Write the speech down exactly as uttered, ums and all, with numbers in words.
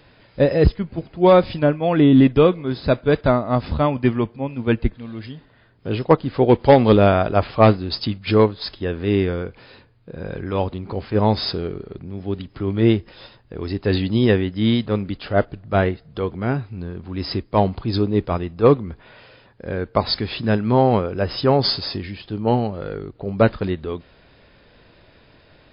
Est-ce que pour toi, finalement, les, les dogmes, ça peut être un, un frein au développement de nouvelles technologies ? Je crois qu'il faut reprendre la, la phrase de Steve Jobs qui avait, euh, euh, lors d'une conférence euh, nouveau diplômé euh, aux États-Unis, avait dit « Don't be trapped by dogma », ne vous laissez pas emprisonner par des dogmes, euh, parce que finalement, euh, la science, c'est justement euh, combattre les dogmes.